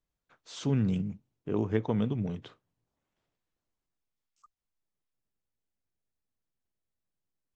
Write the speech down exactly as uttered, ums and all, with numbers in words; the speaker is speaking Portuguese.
Sunim. Eu recomendo muito.